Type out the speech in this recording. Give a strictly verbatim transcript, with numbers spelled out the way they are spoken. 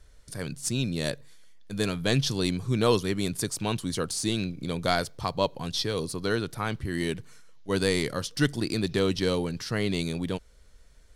I haven't seen yet. And then eventually, who knows, maybe in six months we start seeing, you know, guys pop up on shows. So there is a time period where they are strictly in the dojo and training, and we don't